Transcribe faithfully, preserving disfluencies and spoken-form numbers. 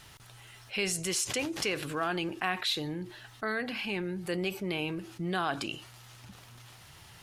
His distinctive running action earned him the nickname "Noddy".